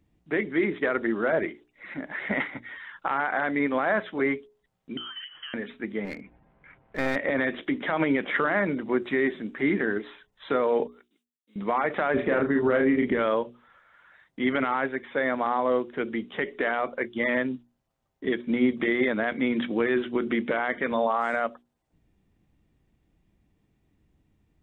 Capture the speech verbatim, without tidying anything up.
Big V's got to be ready. I, I mean, last week he finished the game, and, and it's becoming a trend with Jason Peters. So Vaitai's got to be ready to go. Even Isaac Seumalo could be kicked out again if need be, and that means Wiz would be back in the lineup.